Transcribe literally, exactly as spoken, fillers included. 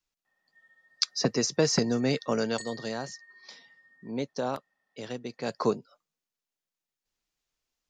Cette espèce est nommée en l'honneur d'Andreas, Meta et Rebecca Cohn.